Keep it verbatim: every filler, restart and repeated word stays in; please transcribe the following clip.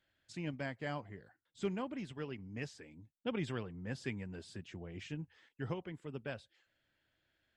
see him back out here. So nobody's really missing. Nobody's really missing in this situation. You're hoping for the best.